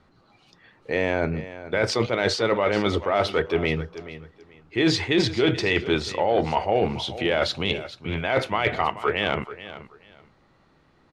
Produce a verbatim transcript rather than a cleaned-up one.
And that's something I said about him as a prospect. I mean, his his good tape is all Mahomes, if you ask me. I mean, that's my comp for him.